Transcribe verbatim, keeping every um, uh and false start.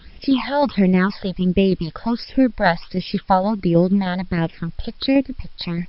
She held her now sleeping baby close to her breast as she followed the old man about from picture to picture.